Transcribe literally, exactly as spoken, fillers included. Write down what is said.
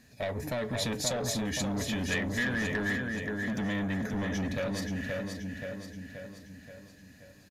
uh, with five percent salt solution, which is a very, very, very demanding corrosion test.